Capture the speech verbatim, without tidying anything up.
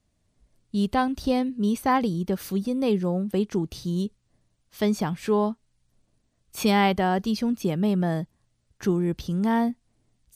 以当天弥撒礼仪的福音内容为主题，分享说：亲爱的弟兄姐妹们，主日平安。